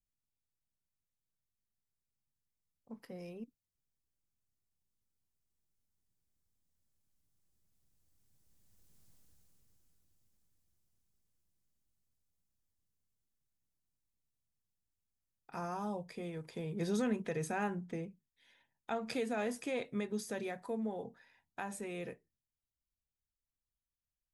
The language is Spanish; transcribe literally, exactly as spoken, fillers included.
Ok. Ah, ok, ok. Eso suena interesante. Aunque sabes que me gustaría como hacer